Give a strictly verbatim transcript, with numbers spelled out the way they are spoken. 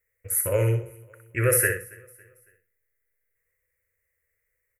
Som. E você?